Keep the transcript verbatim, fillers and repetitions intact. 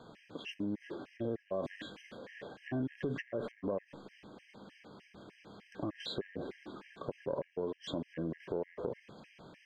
and to drive about, I'd say, a couple of hours or something before.